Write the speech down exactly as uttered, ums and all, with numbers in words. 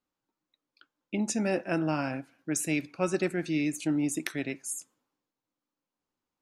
"Intimate and Live" received positive reviews from music critics.